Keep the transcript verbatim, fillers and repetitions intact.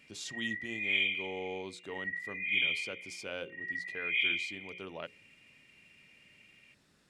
the sweeping angles, going from, you know, set to set with these characters, seeing what they're like.